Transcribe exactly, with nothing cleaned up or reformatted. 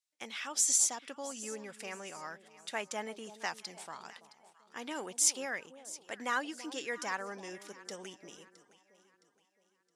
and how susceptible you and your family are to identity theft and fraud. I know, it's scary, but now you can get your data removed with Delete Me.